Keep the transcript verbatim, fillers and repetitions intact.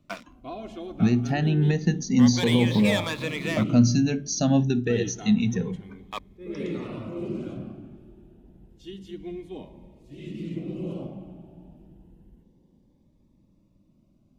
The tanning methods in Solofra are considered some of the best in Italy.